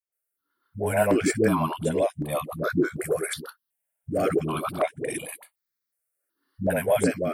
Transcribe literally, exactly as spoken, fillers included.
Voidaan olisi teemannut sen lattialta tai pyykkivorista. Jarkut olivat ratkeilleet. Hänen vasempaan